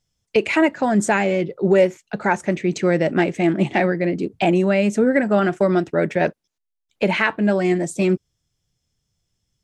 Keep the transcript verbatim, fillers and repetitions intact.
it kind of coincided with a cross-country tour that my family and I were going to do anyway. So we were going to go on a four-month road trip. It happened to land the same